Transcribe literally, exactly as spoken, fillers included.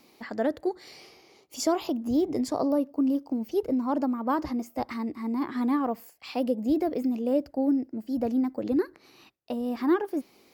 حضراتكم في شرح جديد ان شاء الله يكون ليكم مفيد. النهارده مع بعض هنست... هن... هن... هنعرف حاجه جديده باذن الله تكون مفيده لينا كلنا. آه هنعرف